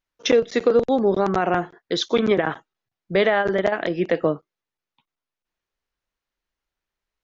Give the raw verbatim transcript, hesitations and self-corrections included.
Hortxe utziko dugu muga-marra, eskuinera, bera aldera egiteko.